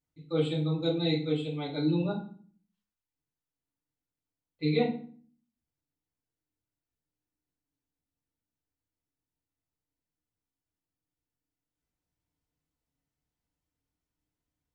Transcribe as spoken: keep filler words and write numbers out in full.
एक क्वेश्चन तुम करना, एक क्वेश्चन मैं कर लूंगा, ठीक है।